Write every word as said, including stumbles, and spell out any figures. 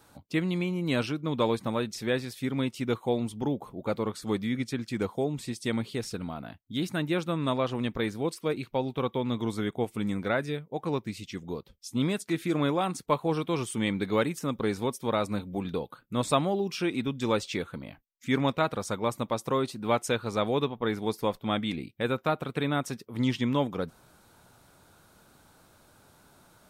Тем не менее, неожиданно удалось наладить связи с фирмой Тида Холмс Брук, у которых свой двигатель Тида Холмс системы Хессельмана. Есть надежда на налаживание производства их полуторатонных грузовиков в Ленинграде около тысячи в год. С немецкой фирмой Ланц, похоже, тоже сумеем договориться на производство разных бульдог. Но само лучше идут дела с чехами. Фирма Татра согласна построить два цеха завода по производству автомобилей. Это Татра тринадцать в Нижнем Новгороде.